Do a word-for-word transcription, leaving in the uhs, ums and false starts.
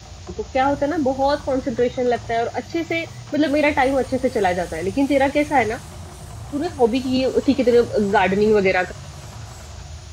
तो क्या होता है ना बहुत कंसंट्रेशन लगता है और अच्छे से मतलब मेरा टाइम अच्छे से चला जाता है। लेकिन तेरा कैसा है ना, तूने हॉबी की है उसी की तरह गार्डनिंग वगैरह का?